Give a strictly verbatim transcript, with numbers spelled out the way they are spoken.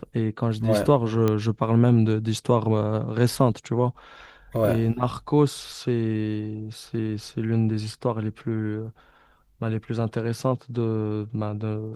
Et quand je dis Ouais, histoire, je, je parle même de- d'histoire euh, récente, tu vois. ouais, Et Narcos, c'est, c'est, c'est l'une des histoires les plus, euh, ben, les plus intéressantes de, ben, de,